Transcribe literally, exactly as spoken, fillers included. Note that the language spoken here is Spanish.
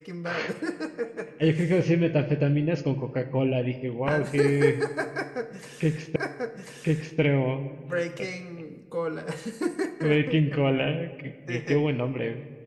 Breaking Bad. Yo creo que decir metanfetaminas con Coca-Cola. Dije, wow, qué, qué, extre- qué extremo. Breaking Cola. Breaking Cola. Qué, qué- qué buen nombre.